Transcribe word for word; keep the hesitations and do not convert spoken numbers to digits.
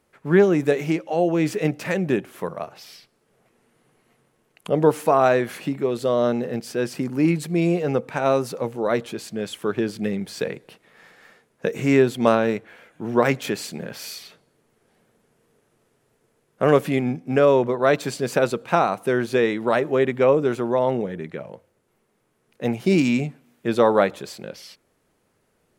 really that he always intended for us. Number five, he goes on and says, he leads me in the paths of righteousness for his name's sake. That he is my righteousness. I don't know if you know, but righteousness has a path. There's a right way to go, there's a wrong way to go. And he is our righteousness.